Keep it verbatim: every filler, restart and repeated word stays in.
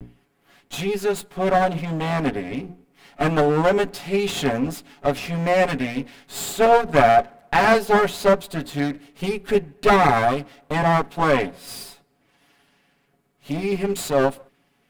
Jesus put on humanity and the limitations of humanity so that as our substitute, he could die in our place. He himself